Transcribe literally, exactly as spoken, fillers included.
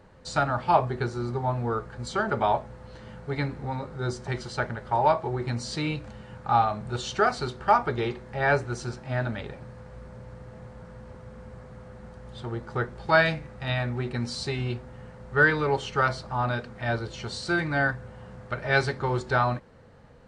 center hub, because this is the one we're concerned about. We can, well, this takes a second to call up, but we can see um, the stresses propagate as this is animating. So we click play, and we can see very little stress on it as it's just sitting there, but as it goes down,